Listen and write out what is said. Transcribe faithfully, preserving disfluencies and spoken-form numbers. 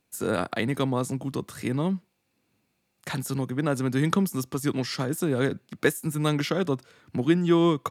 äh, einigermaßen guter Trainer, kannst du nur gewinnen. Also wenn du hinkommst und das passiert nur Scheiße, ja, die Besten sind dann gescheitert. Mourinho,